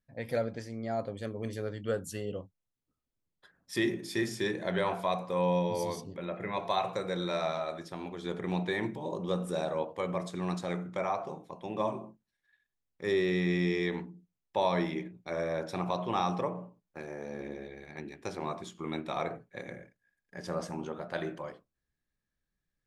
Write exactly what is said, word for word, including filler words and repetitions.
e che l'avete segnato, mi sembra, quindi siete andati due a zero. Sì, sì, sì, abbiamo Sì, sì, fatto sì. la prima parte del, diciamo così, del primo tempo due a zero, poi il Barcellona ci ha recuperato, ha fatto un gol e poi eh, ce n'ha fatto un altro eh, e niente, siamo andati ai supplementari e, e ce la siamo giocata lì poi.